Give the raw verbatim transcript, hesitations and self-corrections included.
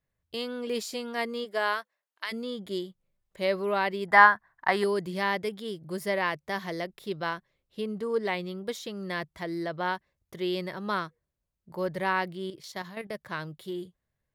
ꯏꯪ ꯂꯤꯁꯤꯡ ꯑꯅꯤꯒ ꯑꯅꯤꯒꯤ ꯐꯦꯕ꯭ꯔꯨꯋꯥꯔꯤꯗ ꯑꯌꯣꯙ꯭ꯌꯥꯗꯒꯤ ꯒꯨꯖꯔꯥꯠꯇ ꯍꯜꯂꯛꯈꯤꯕ ꯍꯤꯟꯗꯨ ꯂꯥꯏꯅꯤꯡꯕꯁꯤꯡꯅ ꯊꯜꯂꯕ ꯇ꯭ꯔꯦꯟ ꯑꯃ ꯒꯣꯙ꯭ꯔꯥꯒꯤ ꯁꯍꯔꯗ ꯈꯥꯝꯈꯤ꯫